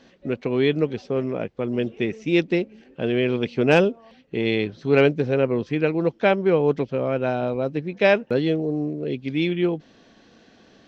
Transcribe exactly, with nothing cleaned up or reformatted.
nuestro gobierno, que son actualmente siete a nivel regional. Eh, seguramente se van a producir algunos cambios, otros se van a ratificar. Hay un equilibrio.